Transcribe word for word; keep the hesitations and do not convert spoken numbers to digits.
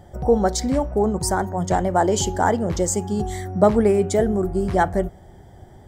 को मछलियों को नुकसान पहुंचाने वाले शिकारियों जैसे कि बगुले, जल मुर्गी या फिर